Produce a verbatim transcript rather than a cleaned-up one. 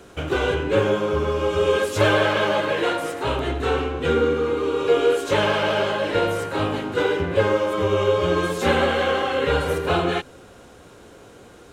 Good news chariots coming, good news chariots coming, good news chariots coming.